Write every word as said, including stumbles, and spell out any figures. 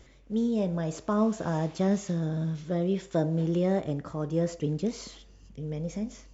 me and my spouse are just err very familiar and cordial strangers in many sense